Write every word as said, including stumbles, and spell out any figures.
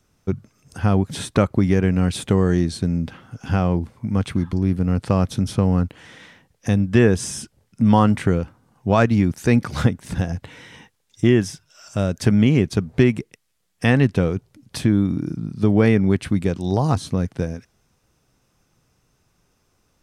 how stuck we get in our stories and how much we believe in our thoughts and so on. And this mantra, why do you think like that, is, uh, to me, it's a big antidote to the way in which we get lost like that.